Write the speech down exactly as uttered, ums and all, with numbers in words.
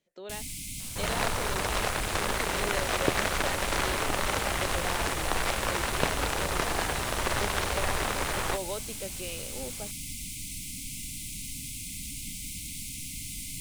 Era sobre una, una serie de preguntas y esta pues era la, el guión, era un poco gótica que, uff,